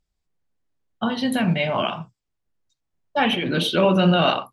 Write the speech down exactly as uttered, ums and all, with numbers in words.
然后现在没有了。大学的时候真的